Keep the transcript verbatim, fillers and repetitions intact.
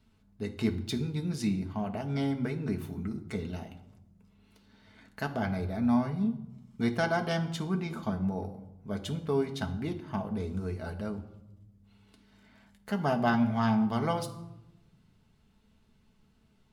để kiểm chứng những gì họ đã nghe mấy người phụ nữ kể lại. Các bà này đã nói, người ta đã đem Chúa đi khỏi mộ và chúng tôi chẳng biết họ để người ở đâu. Các bà bàng hoàng và lo